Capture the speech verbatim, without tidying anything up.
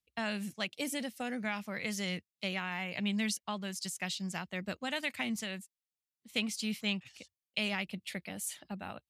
of like, is it a photograph or is it A I? I mean, there's all those discussions out there, but what other kinds of things do you think A I could trick us about?